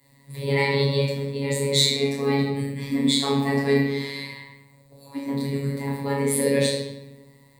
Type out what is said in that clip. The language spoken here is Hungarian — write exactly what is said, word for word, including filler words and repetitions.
véleményét, vagy érzését, vagy nem is tudom, tehát, hogy, hogy nem tudjuk őt elfogadni szőrös